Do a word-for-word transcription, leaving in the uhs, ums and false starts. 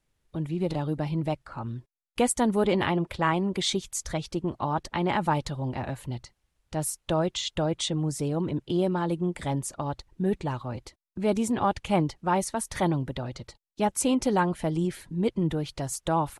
und wie wir darüber hinwegkommen. Gestern wurde in einem kleinen, geschichtsträchtigen Ort eine Erweiterung eröffnet. Das Deutsch-Deutsche Museum im ehemaligen Grenzort Mödlareuth. Wer diesen Ort kennt, weiß, was Trennung bedeutet. Jahrzehntelang verlief mitten durch das Dorf